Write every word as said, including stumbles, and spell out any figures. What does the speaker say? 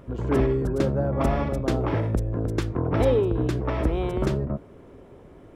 the street with that bomb in my hand. Hey, man.